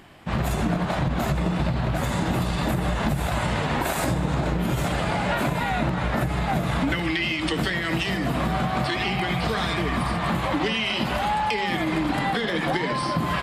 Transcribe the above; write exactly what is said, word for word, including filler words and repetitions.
No need for FAMU to even try this. We invented this.